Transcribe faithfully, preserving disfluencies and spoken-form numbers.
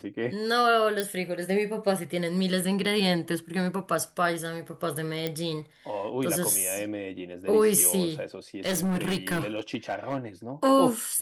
Así que, No, los frijoles de mi papá sí tienen miles de ingredientes porque mi papá es paisa, mi papá es de Medellín. oh, uy, la comida de Entonces, Medellín es uy, deliciosa, sí, eso sí es es muy increíble. rica. Los chicharrones, ¿no? Uf, Uf,